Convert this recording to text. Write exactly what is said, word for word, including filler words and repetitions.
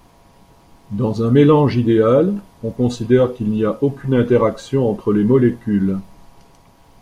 Dans un mélange idéal, on considère qu'il n'y a aucune interaction entre les molécules.